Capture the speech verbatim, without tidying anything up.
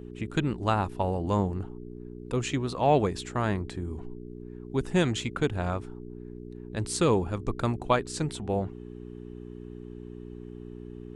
She couldn't laugh all alone, though she was always trying to. With him she could have, and so have become quite sensible.